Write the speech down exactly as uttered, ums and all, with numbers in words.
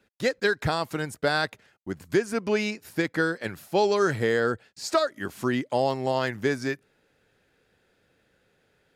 Get their confidence back with visibly thicker and fuller hair. Start your free online visit